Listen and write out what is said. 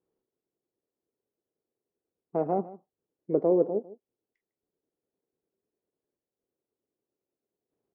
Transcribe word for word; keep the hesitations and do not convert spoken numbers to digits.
हाँ हाँ, बताओ बताओ।